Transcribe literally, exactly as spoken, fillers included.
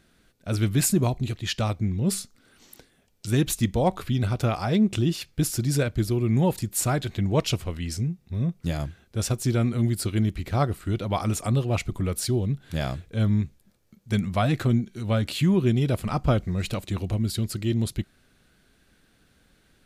Also wir wissen überhaupt nicht, ob die starten muss. Selbst die Borg Queen hatte eigentlich bis zu dieser Episode nur auf die Zeit und den Watcher verwiesen. Ne? Ja. Das hat sie dann irgendwie zu René Picard geführt, aber alles andere war Spekulation. Ja. Ähm, denn weil, weil Q René davon abhalten möchte, auf die Europa-Mission zu gehen, muss Picard